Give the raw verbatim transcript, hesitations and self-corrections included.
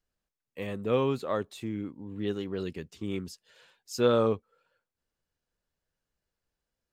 And those are two really, really good teams. So